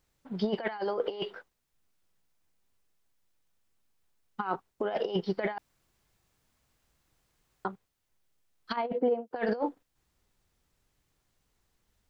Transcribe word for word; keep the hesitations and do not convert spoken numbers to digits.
घी का डालो एक। हाँ पूरा एक घी का डालो। हाई फ्लेम कर दो।